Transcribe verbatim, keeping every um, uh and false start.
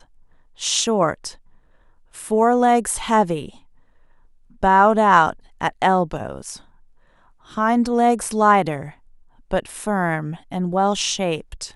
short, forelegs heavy, bowed out at elbows, hind legs lighter but firm and well-shaped.